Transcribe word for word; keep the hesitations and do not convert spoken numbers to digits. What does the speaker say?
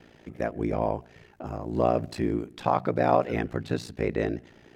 that we all uh, love to talk about and participate in.